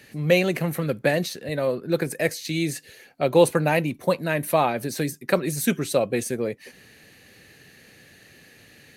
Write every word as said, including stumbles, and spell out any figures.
mainly come from the bench. You know, look at his X G's, uh, goals per ninety, point nine five. So he's he's a super sub basically.